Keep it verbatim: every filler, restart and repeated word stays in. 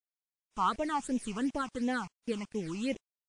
பாபநாசன் சிவன் பாட்டுனா எனக்கு உயிர்.